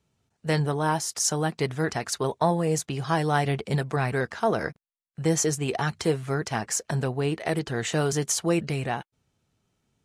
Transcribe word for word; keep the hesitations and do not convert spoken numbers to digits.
Then the last selected vertex will always be highlighted in a brighter color. This is the active vertex and the weight editor shows its weight data.